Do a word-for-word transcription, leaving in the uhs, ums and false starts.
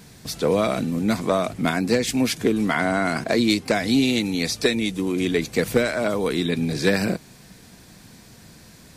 مستوى أن النهضة ما عندهاش مشكل مع أي تعيين يستند إلى الكفاءة وإلى النزاهة.